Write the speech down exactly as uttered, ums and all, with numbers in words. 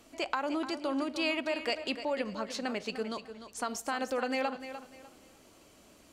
അറുന്നൂറ്റി തൊണ്ണൂറ്റിയേഴ് പേർക്ക് ഇപ്പോഴും ഭക്ഷണം എത്തിക്കുന്നു. സംസ്ഥാനത്തുടനീളം